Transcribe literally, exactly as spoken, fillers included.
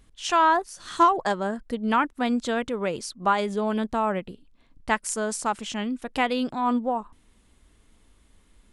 Charles, however, could not venture to raise by his own authority taxes sufficient for carrying on war.